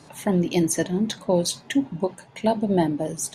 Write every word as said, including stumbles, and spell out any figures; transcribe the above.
from the incident caused two book club members